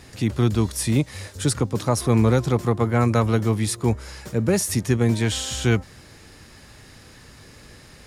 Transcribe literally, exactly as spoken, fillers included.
produkcji. Wszystko pod hasłem retropropaganda w legowisku Bestii. Ty będziesz